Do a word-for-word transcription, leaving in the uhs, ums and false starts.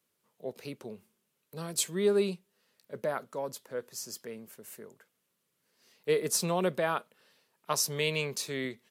or people. No, it's really about God's purposes being fulfilled. It's not about us meaning to